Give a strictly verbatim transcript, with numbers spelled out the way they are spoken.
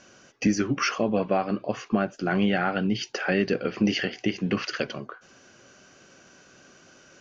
Diese Hubschrauber waren oftmals lange Jahre nicht Teil der öffentlich-rechtlichen Luftrettung.